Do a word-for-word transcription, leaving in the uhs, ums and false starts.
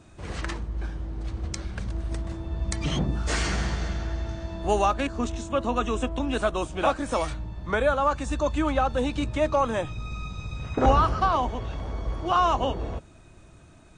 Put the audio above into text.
वो वाकई खुशकिस्मत होगा जो उसे तुम जैसा दोस्त मिला। आखिरी सवाल, मेरे अलावा किसी को क्यों याद नहीं कि के कौन है? वाह वाह